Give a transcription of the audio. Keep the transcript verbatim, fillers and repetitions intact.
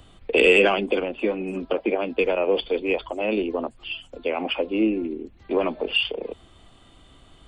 Eh, era una intervención prácticamente cada dos, tres días con él y bueno, pues llegamos allí y, y bueno, pues eh,